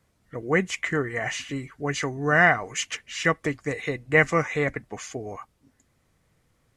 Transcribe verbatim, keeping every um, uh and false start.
Llewellyn's curiosity was aroused, something that had never happened before.